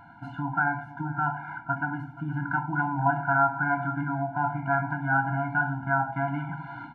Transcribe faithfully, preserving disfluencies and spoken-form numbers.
show का एक्सटूर का मतलब इस सीज़न का पूरा माहौल ख़राब करा, जो कि लोगों को काफ़ी टाइम तक याद रहेगा, जो कि आप कह लें